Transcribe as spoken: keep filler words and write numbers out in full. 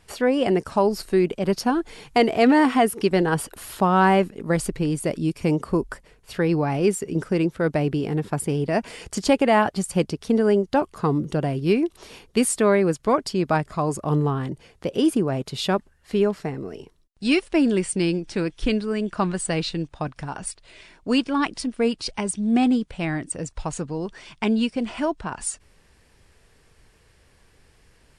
three and the Coles Food Editor. And Emma has given us five recipes that you can cook three ways, including for a baby and a fussy eater. To check it out, just head to kinderling dot com dot a u. This story was brought to you by Coles Online, the easy way to shop for your family. You've been listening to a Kinderling Conversation podcast. We'd like to reach as many parents as possible, and you can help us.